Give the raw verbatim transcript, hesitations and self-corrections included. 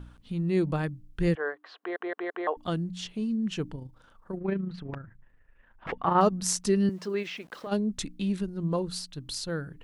He knew by bitter experience how unchangeable her whims were, how obstinately she clung to even the most absurd.